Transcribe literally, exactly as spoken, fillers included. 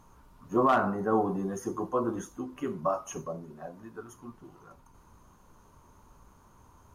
Giovanni da Udine si è occupato di stucchi e Baccio Bandinelli della scultura.